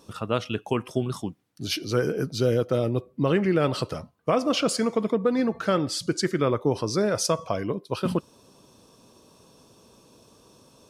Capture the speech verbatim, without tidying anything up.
מחדש לכל תחום לחוד. זה, זה, זה, אתה מרים לי להנחתה. ואז מה שעשינו, קודם כל בנינו כאן ספציפית ללקוח הזה, עשה פיילוט, ואחרי חודש